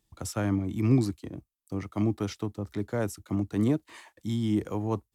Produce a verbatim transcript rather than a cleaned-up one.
касаемо и музыки. Тоже кому-то что-то откликается, кому-то нет. И вот